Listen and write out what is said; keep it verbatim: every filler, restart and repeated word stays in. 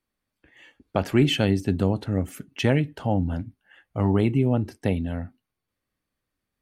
Patricia is the daughter of Jerry Tolman, a radio entertainer.